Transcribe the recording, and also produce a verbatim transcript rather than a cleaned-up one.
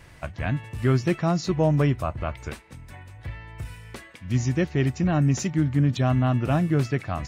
Gözde Kansu bombayı patlattı. Dizide Ferit'in annesi Gülgün'ü canlandıran Gözde Kansu,